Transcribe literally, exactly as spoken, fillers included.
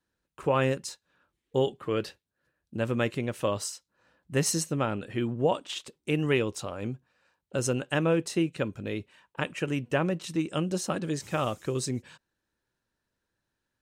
Quiet, awkward, never making a fuss. This is the man who watched in real time as an M O T company actually damaged the underside of his car, causing